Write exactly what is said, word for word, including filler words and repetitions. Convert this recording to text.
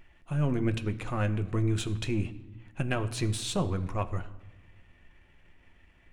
I only meant to be kind and bring you some tea, and now it seems so improper.